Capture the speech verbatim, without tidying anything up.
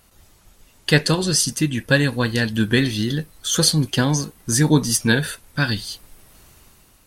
quatorze cité du Palais Royal de Belleville, soixante-quinze, zéro dix-neuf, Paris